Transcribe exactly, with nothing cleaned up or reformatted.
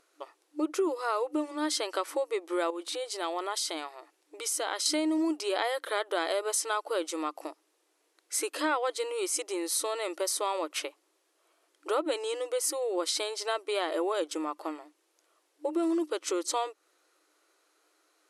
Ba, udru ha ubehunu ahyenkafo bebre a wogyinagyina wɔn ahyen ho. Bisa ahyen no mu die aye krado a ebesena akɔ adwuma ko. Sika a wɔgye no yesidi nso ne mpeso anwɔtwe. Drobani no besi wo hyen gyina be a ɛwɔ adwuma ko no. Ubehunu petrol ton